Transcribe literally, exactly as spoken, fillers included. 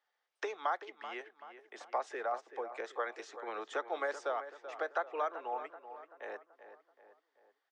Tem Mac Beer, esse parceiraço do podcast quarenta e cinco minutos. Já começa espetacular no nome. É,